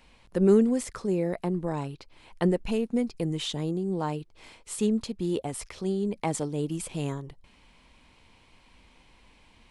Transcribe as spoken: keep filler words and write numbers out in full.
The moon was clear and bright, and the pavement in the shining light seemed to be as clean as a lady's hand.